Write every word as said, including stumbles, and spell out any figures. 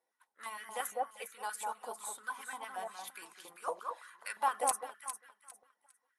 E, laf epilasyon konusunda hemen hemen hiçbir ilgim yok. E, ben de